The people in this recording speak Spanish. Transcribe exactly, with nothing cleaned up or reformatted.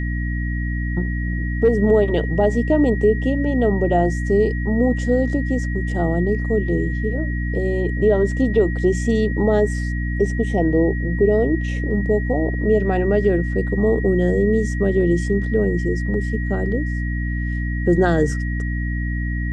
Pues bueno, básicamente que me nombraste mucho de lo que escuchaba en el colegio. Eh, digamos que yo crecí más escuchando grunge un poco. Mi hermano mayor fue como una de mis mayores influencias musicales. Pues nada, es-